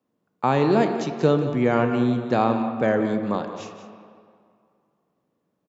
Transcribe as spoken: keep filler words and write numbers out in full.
I like Chicken Briyani Dum very much